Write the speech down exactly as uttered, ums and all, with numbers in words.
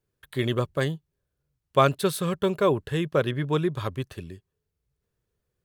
କିଣିବା ପାଇଁ ପାଞ୍ଚଶହ ଟଙ୍କା ଉଠେଇ ପାରିବି ବୋଲି ଭାବିଥିଲି,